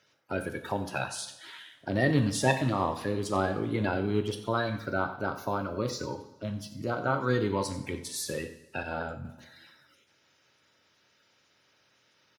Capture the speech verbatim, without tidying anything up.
over the contest. And then in the second half, it was like, you know, we were just playing for that that final whistle, and that, that really wasn't good to see. Um,